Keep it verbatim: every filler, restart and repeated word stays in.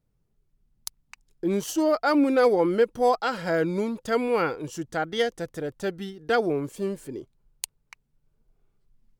Nsuo amuna wɔ mmepɔ ahaanu ntam a nsutadeɛ tɛtrɛtɛ bi da wɔn mfimfini.